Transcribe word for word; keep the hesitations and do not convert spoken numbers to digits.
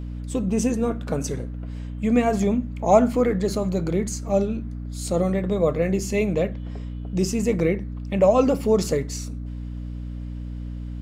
So this is not considered. You may assume all four edges of the grids are surrounded by water, and is saying that this is a grid and all the four sides